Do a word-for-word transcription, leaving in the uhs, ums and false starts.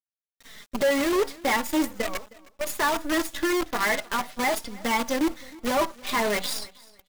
The route passes through the southwestern part of West Baton Rouge Parish.